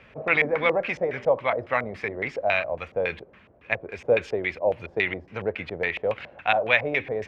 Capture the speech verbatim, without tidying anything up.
Brilliant. Well, Ricky's here to talk about his brand new series, uh, or the third, third series of the series, The Ricky Gervais Show, uh, where he appears